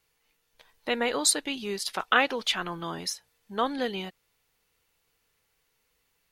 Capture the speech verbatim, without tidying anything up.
They may also be used for idle channel noise, nonlinear